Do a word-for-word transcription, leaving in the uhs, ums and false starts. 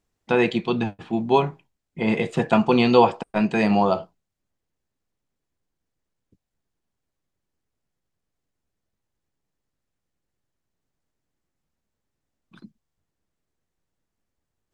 de equipos de fútbol eh, se están poniendo bastante de moda.